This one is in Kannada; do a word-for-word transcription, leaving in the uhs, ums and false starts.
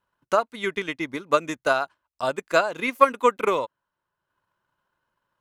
ತಪ್ಪ್ ಯುಟಿಲಿಟಿ ಬಿಲ್ ಬಂದಿತ್ತ ಅದಕ್ಕ ರೀಫಂಡ್ ಕೊಟ್ರು.